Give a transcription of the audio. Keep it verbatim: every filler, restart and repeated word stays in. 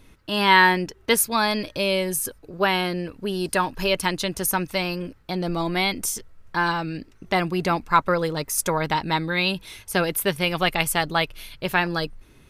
And this one is when we don't pay attention to something in the moment, um, then we don't properly like store that memory. So it's the thing of, like I said, like if I'm like